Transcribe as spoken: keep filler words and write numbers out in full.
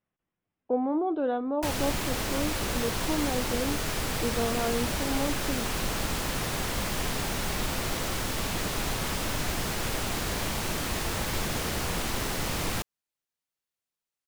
Au moment de la mort d'Entrecôte, le Comazen est dans une tourmente politique.